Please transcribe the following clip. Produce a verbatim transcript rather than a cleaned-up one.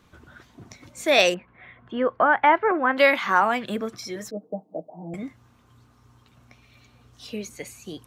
Say, do you ever wonder how I'm able to do this with just a pen? Here's the secret.